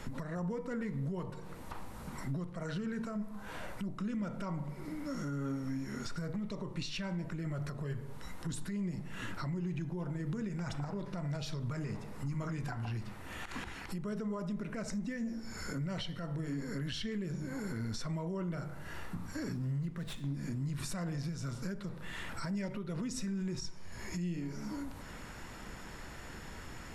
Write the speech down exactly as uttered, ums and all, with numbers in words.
Проработали год. Год прожили там. Ну, климат там, э, сказать, ну, такой песчаный климат, такой пустынный. А мы люди горные были, и наш народ там начал болеть. Не могли там жить. И поэтому в один прекрасный день наши как бы решили самовольно, не, поч... не встали здесь этот, они оттуда выселились и